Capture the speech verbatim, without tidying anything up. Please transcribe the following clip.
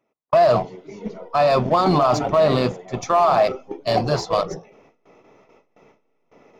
Well, I have one last playlist to try, and this one.